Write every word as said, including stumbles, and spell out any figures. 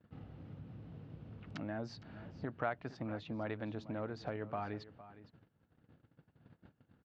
And as you're practicing this, you might even just notice how your body's